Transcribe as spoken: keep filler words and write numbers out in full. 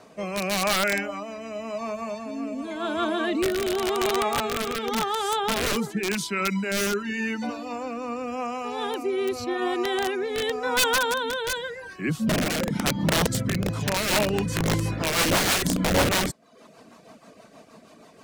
I am a visionary man, a visionary man. If I had not been called, I might not